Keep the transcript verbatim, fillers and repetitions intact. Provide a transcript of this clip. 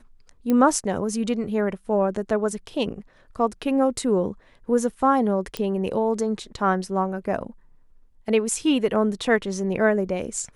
You must know, as you didn't hear it afore, that there was a king, called King O'Toole, who was a fine old king in the old ancient times long ago. And it was he that owned the churches in the early days.